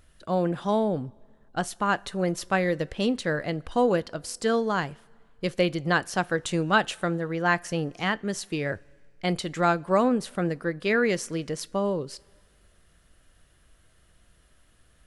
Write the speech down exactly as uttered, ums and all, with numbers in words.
own home, a spot to inspire the painter and poet of still life, if they did not suffer too much from the relaxing atmosphere, and to draw groans from the gregariously disposed.